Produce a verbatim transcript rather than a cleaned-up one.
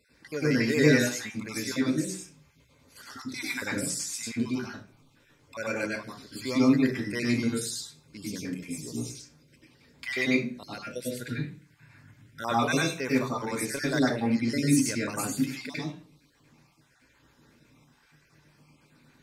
de ideas e impresiones fructíferas, sin duda, para la construcción de criterios y científicos que, a la postre, habrán de favorecer la convivencia pacífica